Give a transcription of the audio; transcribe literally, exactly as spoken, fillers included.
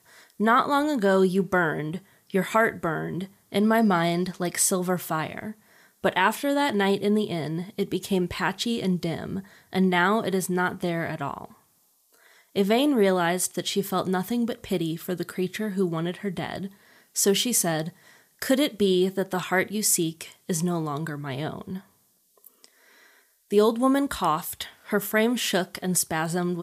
Not long ago you burned, your heart burned, in my mind like silver fire. But after that night in the inn, it became patchy and dim, and now it is not there at all. Yvain realized that she felt nothing but pity for the creature who wanted her dead, so she said, "Could it be that the heart you seek is no longer my own?" The old woman coughed, her frame shook and spasmed